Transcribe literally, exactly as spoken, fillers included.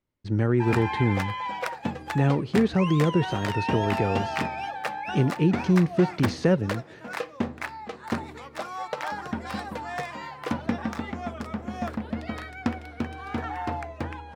merry little tune. Now, here's how the other side of the story goes. In eighteen fifty-seven,